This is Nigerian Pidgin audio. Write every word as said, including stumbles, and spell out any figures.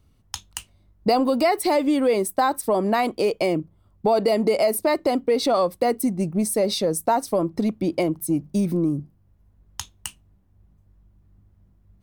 dem go get heavy rain start from nine a m but dem dey expect temperature of thirty degrees celsius start from three p m till evening.